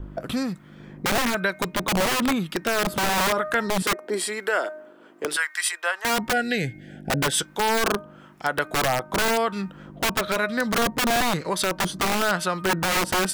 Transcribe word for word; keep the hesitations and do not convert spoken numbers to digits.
Oke, ini ada kutu kebo nih. Kita harus mengeluarkan insektisida. Insektisidanya apa nih? Ada skor, ada kurakron. Oh, takarannya berapa nih? Oh, satu setengah sampai dua cc.